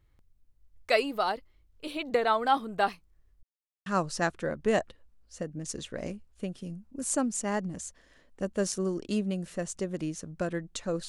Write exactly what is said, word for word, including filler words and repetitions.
ਕਈ ਵਾਰ ਇਹ ਡਰਾਉਣਾ ਹੁੰਦਾ ਹੈ। House after a bit, said Missus Ray, thinking with some sadness that those little evening festivities of buttered toast